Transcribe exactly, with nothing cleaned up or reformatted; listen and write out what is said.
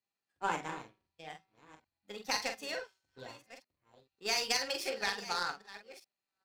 Oh, I died. Yeah. Did he catch up to you? Yeah. Yeah, you gotta make sure you grab the bomb.